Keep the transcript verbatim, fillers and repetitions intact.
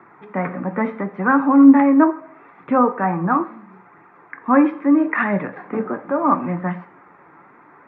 たいと。私たちは本来の教会の本質に帰るということを目指し